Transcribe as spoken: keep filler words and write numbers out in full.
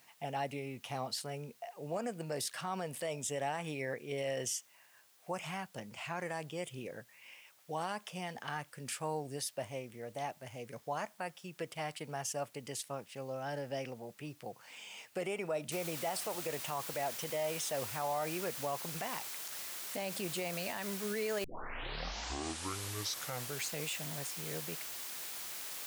and I do counseling. One of the most common things that I hear is, what happened? How did I get here? Why can't I control this behavior, that behavior? Why do I keep attaching myself to dysfunctional or unavailable people? But anyway, Jenny, that's what we're going to talk about today. So how are you? And welcome back. Thank you, Jamie. I'm really having this conversation with you because